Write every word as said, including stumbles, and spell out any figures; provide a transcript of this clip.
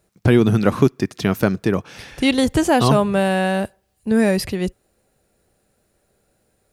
perioden hundrasjuttio till trehundrafemtio då. Det är ju lite så här ja. som, nu har jag ju skrivit